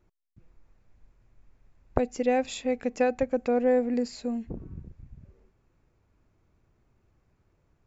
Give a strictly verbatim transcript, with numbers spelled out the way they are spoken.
потерявшие котята которые в лесу